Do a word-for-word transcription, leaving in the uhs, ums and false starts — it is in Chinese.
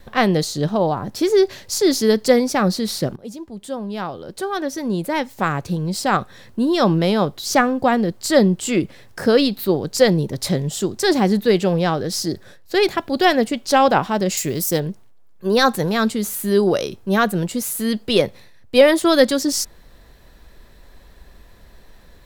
案的时候啊，其实事实的真相是什么已经不重要了，重要的是你在法庭上你有没有相关的证据可以佐证你的陈述，这才是最重要的事。所以他不断的去教导他的学生，你要怎么样去思维，你要怎么去思辨，别人说的就是